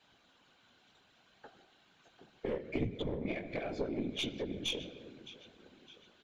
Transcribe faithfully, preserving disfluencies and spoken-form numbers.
Perché torni a casa l'incitrice.